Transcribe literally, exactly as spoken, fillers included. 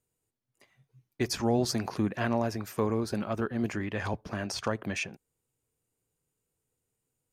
Its roles include analyzing photos and other imagery to help plan strike missions.